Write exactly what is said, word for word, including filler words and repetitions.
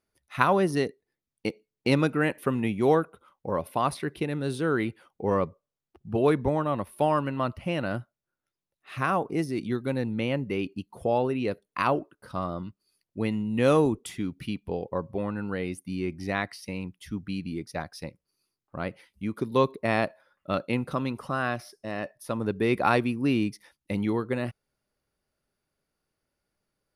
How is it i- immigrant from New York or a foster kid in Missouri or a boy born on a farm in Montana? How is it you're going to mandate equality of outcome when no two people are born and raised the exact same to be the exact same, right? You could look at uh, incoming class at some of the big Ivy Leagues, and you're going to